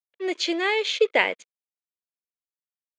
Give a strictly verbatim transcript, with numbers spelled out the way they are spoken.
Начинаю считать.